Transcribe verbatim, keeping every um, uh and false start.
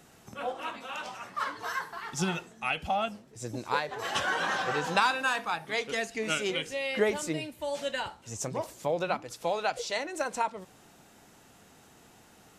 Is it an iPod? Is it an iPod? It is not an iPod. Great guess, Goosey. Is it Great something scene. folded up? Is it something what? folded up? It's folded up. Shannon's on top of...